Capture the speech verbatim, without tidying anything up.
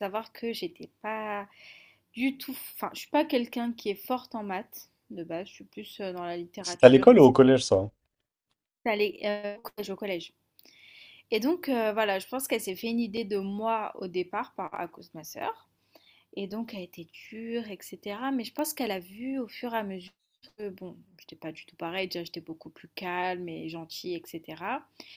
savoir que j'étais pas du tout... Enfin, je suis pas quelqu'un qui est forte en maths, de base. Je suis plus euh, dans la C'était à littérature. l'école ou au collège, ça? C'est allé euh, au collège, au collège. Et donc, euh, voilà, je pense qu'elle s'est fait une idée de moi au départ par, à cause de ma sœur. Et donc, elle était dure, et cetera. Mais je pense qu'elle a vu au fur et à mesure que, bon, j'étais pas du tout pareil. Déjà, j'étais beaucoup plus calme et gentille, et cetera.